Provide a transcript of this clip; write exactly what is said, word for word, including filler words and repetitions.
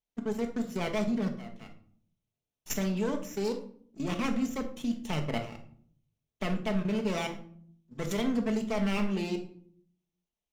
वजह कुछ ज्यादा ही रहता था। संयोग से यहाँ भी सब ठीक ठाक रहा। टमटम मिल गया, बजरंग बली का नाम ले